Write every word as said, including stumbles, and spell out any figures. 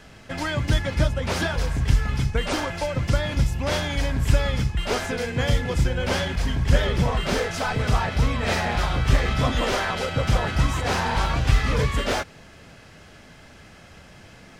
Real nigga cause they jealous. They do it for the fame, explain, insane. What's in the name, what's in the name, P K. Punk bitch, how you like me now? Can't fuck around with the funky style. Get it together.